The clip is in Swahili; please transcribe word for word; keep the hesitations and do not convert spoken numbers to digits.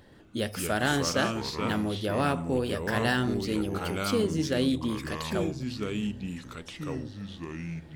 ya Kifaransa na mojawapo ya kalamu zenye uchochezi zaidi katika